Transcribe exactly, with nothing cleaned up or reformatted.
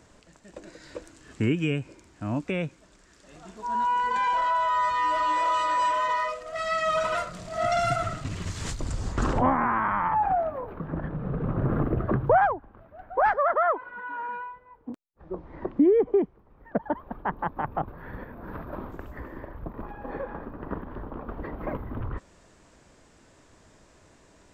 Sige. Okay. Hindi ko pa na...